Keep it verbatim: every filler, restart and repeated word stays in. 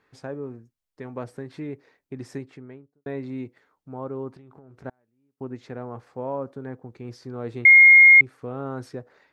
sabe? Eu tenho bastante aquele sentimento, né, de uma hora ou outra encontrar ali, poder tirar uma foto, né, com quem ensinou a gente na infância.